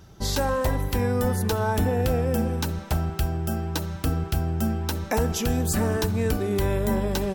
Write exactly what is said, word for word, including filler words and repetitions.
Sunshine fills my head, and dreams hang in the air.